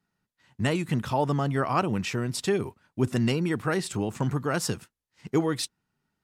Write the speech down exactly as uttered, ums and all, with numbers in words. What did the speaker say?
Now you can call them on your auto insurance too with the Name Your Price tool from Progressive. It works